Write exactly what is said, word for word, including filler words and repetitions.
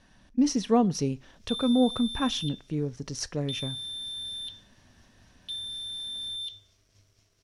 Missus Romsey took a more compassionate view of the disclosure.